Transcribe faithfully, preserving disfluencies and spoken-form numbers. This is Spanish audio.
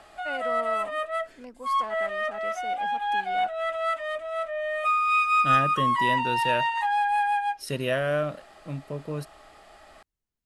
pero me gusta realizar ese, esa actividad. Ah, te entiendo, o sea, sería un poco